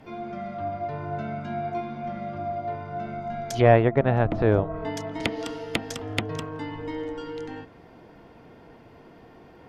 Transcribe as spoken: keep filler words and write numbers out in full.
Yeah, you're gonna have to.